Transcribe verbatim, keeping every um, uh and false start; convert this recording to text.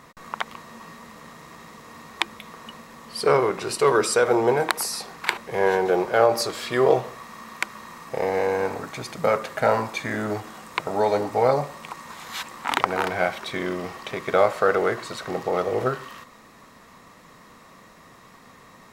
So just over seven minutes and an ounce of fuel, and we're just about to come to a rolling boil, and I'm going to have to take it off right away because it's going to boil over.